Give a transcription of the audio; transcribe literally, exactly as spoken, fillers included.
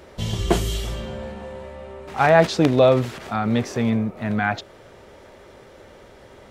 I actually love uh, mixing and matching.